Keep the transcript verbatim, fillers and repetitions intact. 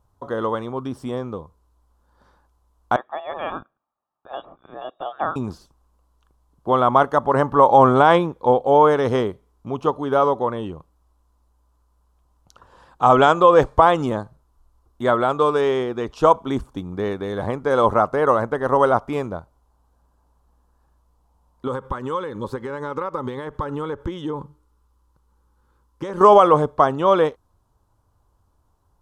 que lo venimos diciendo. Con la marca, por ejemplo, online o O R G. Mucho cuidado con ello. Hablando de España y hablando de, de shoplifting, de, de la gente de los rateros, la gente que roba en las tiendas. Los españoles no se quedan atrás, también hay españoles pillos. ¿Qué roban los españoles